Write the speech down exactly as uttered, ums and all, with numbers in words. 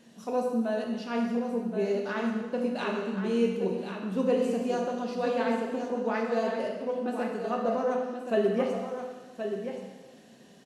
خلاص ما مش عايز يخرج، بيبقى عايز مكتفي بقعدة البيت، والزوجة لسه فيها طاقة شوية عايزة تخرج وعايزة تروح مثلا تتغدى بره. فاللي بيحصل فاللي بيحصل